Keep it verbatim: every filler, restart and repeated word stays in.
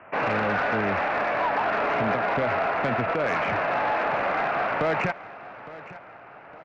as the conductor centre stage. Bergkamp.